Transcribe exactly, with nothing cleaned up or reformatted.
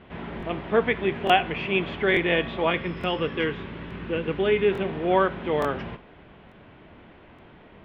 a perfectly flat machine straight edge, so I can tell that there's the, the blade isn't warped or